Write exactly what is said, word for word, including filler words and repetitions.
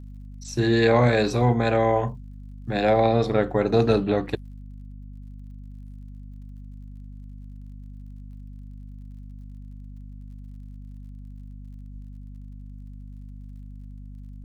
Sí, o eso, mero, meros recuerdos desbloqueados.